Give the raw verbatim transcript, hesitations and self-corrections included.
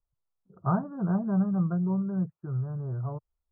Aynen, aynen, aynen. Ben de onu demek istiyorum. Yani hava